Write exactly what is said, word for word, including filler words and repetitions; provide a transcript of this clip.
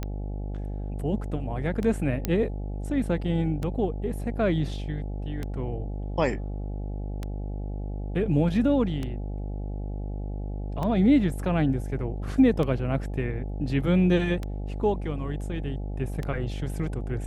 僕と真逆ですね。え、つい最近、どこ、え、世界一周っていうと、はい。え、文字通り、あんまイメージつかないんですけど、船とかじゃなくて、自分で飛行機を乗り継いで行って世界一周するってことです